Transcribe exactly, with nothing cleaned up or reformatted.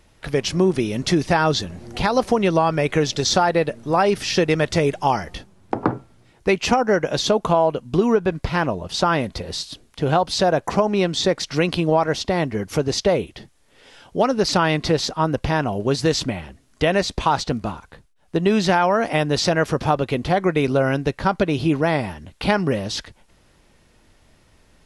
movie in two thousand, California lawmakers decided life should imitate art. They chartered a so-called blue ribbon panel of scientists to help set a chromium six drinking water standard for the state. One of the scientists on the panel was this man, Dennis Postenbach. The NewsHour and the Center for Public Integrity learned the company he ran, ChemRisk,